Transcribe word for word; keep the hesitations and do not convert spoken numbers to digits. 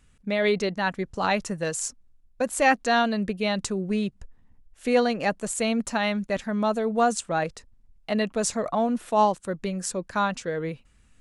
Mary did not reply to this, but sat down and began to weep, feeling at the same time that her mother was right, and it was her own fault for being so contrary.